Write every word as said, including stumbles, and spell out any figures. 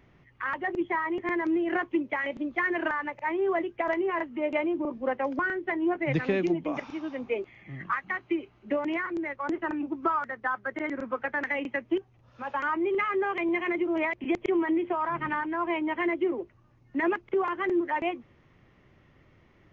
Aga bishaanii kana namni irra fincaane fincaan irraa naqanii walitti qabanii as deebi'anii gurguratan waan san yoo ta'e namni ittiin jabsiisuu dandeenya. Akkatti dooniyaan meeqoonni san gubbaa wada dhaabbatee jiru bakka tana keessatti mataa'amni naannoo keenya kana jiru jechuun manni sooraa kan naannoo keenya kana jiru namatti waa kan nu dhabee